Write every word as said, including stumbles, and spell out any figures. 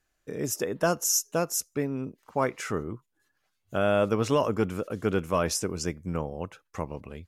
It's, that's that's been quite true. Uh, there was a lot of good good advice that was ignored, probably.